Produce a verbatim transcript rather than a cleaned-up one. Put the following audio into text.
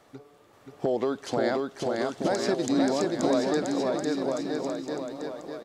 holder, clamp, holder, clamp. Nice heavy duty one. I like it, I like it, I like it, I like it.